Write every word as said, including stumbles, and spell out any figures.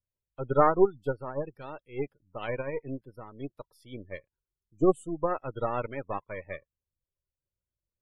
Adrar الجزائر کا ایک دائرہ انتظامی تقسیم ہے جو صوبہ ادرار میں واقع ہے۔